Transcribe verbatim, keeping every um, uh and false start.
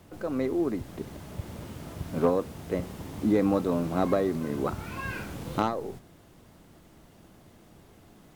kami urit rote ye modon habay miwa au